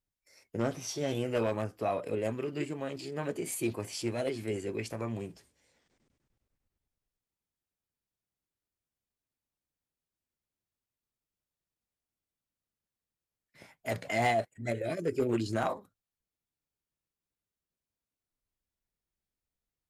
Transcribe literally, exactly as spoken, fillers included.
Eu não assisti ainda o Ama atual. Eu lembro do Jumanji de noventa e cinco, eu assisti várias vezes, eu gostava muito. É, é melhor do que o original?